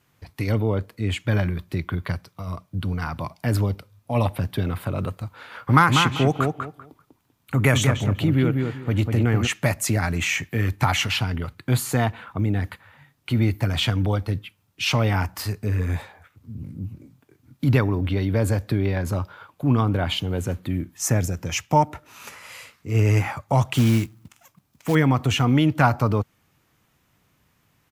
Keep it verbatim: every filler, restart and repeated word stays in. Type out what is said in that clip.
tél volt, és belelőtték őket a Dunába. Ez volt alapvetően a feladata. A másik ok, a Gestapon kívül, hogy itt egy nagyon speciális társaság jött össze, aminek kivételesen volt egy saját ideológiai vezetője, ez a Kun András nevezetű szerzetes pap, aki folyamatosan mintát adott